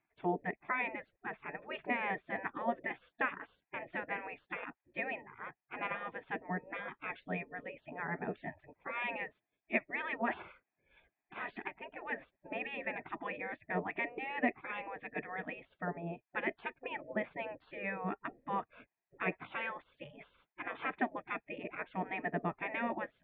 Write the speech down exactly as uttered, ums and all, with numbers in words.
told that crying is a sign of weakness and all of this stuff. And so then we stop doing that, and then all of a sudden we're not actually releasing our emotions. And crying is, it really was, gosh, I think it was maybe even a couple of years ago, like I knew that crying was a good release for me, but it took me listening to a book by Kyle Cease, and I'll have to look up the actual name of the book. I know it was